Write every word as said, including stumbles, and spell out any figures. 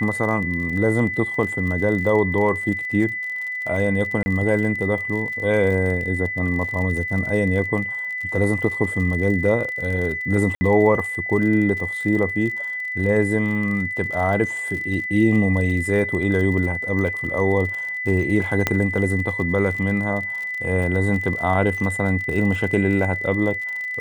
مثلا لازم تدخل في المجال ده وتدور فيه كتير، ايا يكن المجال اللي انت داخله، آه، اذا كان مطعم اذا كان ايا يكن، انت لازم تدخل في المجال ده، آه، لازم تدور في كل تفصيلة فيه، لازم تبقى عارف ايه إيه المميزات وايه العيوب اللي هتقابلك في الاول، ايه إيه الحاجات اللي انت لازم تاخد بالك منها، آه، لازم تبقى عارف مثلا انت ايه المشاكل اللي هتقابلك.